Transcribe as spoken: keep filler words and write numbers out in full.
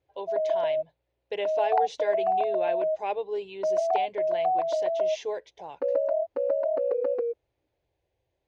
over time. But if I were starting new, I would probably use a standard language such as Short Talk.